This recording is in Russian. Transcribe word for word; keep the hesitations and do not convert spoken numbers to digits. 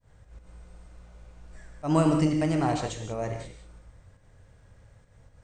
По-моему, ты не понимаешь, о чем говоришь.